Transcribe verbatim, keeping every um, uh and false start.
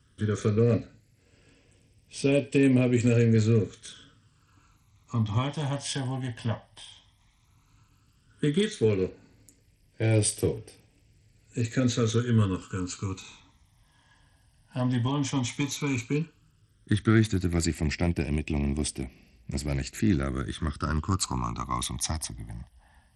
Wieder verloren. Seitdem habe ich nach ihm gesucht. Und heute hat's ja wohl geklappt. Wie geht's, Waldo? Er ist tot. Ich kann's also immer noch ganz gut. Haben die Bullen schon spitz, wer ich bin? Ich berichtete, was ich vom Stand der Ermittlungen wusste. Es war nicht viel, aber ich machte einen Kurzroman daraus, um Zeit zu gewinnen.